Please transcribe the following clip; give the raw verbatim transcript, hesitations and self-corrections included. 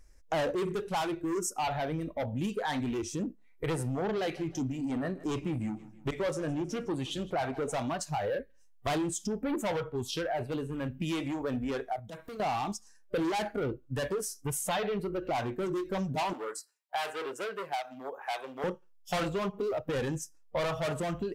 Uh, if the clavicles are having an oblique angulation, it is more likely to be in an A P view, because in a neutral position, clavicles are much higher, while in stooping forward posture as well as in a P A view, when we are abducting our arms, the lateral, that is the side ends of the clavicle, they come downwards. As a result, they have more have a more horizontal appearance or a horizontal